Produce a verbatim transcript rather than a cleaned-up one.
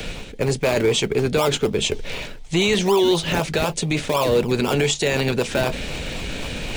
and his bad bishop is a dog square bishop. These rules have got to be followed with an understanding of the fact